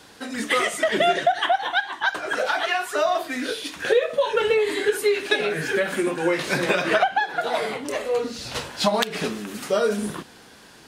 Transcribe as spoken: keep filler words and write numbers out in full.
You start sitting there. I said, I can't solve these. Who put balloons in the suitcase? It's definitely not the way to say it. Chicken.